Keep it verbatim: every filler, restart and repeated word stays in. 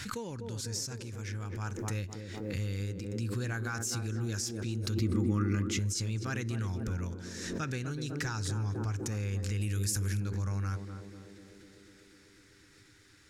Ricordo se Saki faceva parte eh, di, di quei ragazzi che lui ha spinto tipo con l'agenzia, mi pare di no, però vabbè, in ogni caso, ma a parte il delirio che sta facendo Corona,